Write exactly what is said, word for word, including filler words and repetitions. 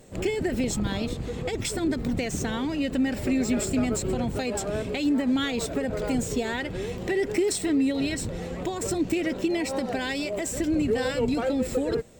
Cada vez mais a questão da proteção, e eu também referi os investimentos que foram feitos ainda mais para potenciar, para que as famílias possam ter aqui nesta praia a serenidade e o conforto.